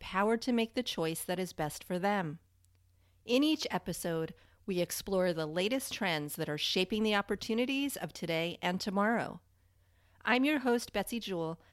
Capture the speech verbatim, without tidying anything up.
power to make the choice that is best for them. In each episode, we explore the latest trends that are shaping the opportunities of today and tomorrow. I'm your host, Betsy Jewell,